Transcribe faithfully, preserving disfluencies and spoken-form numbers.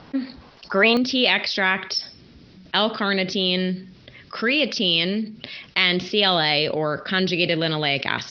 green tea extract, L-carnitine, creatine, and C L A, or conjugated linoleic acid.